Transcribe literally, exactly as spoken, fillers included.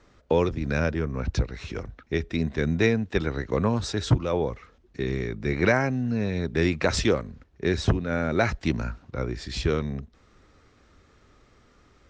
ordinario en nuestra región. Este intendente le reconoce su labor eh, de gran eh, dedicación. Es una lástima la decisión